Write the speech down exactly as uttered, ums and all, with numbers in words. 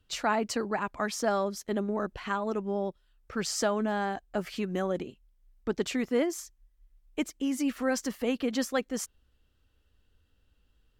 try to wrap ourselves in a more palatable persona of humility. But the truth is, it's easy for us to fake it, just like this